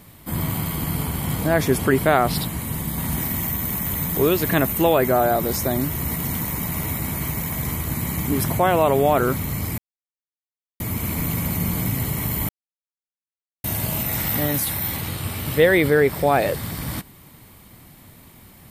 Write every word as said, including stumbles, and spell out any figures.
It actually was pretty fast. Well, there's the kind of flow I got out of this thing. It was quite a lot of water. And it's very, very quiet.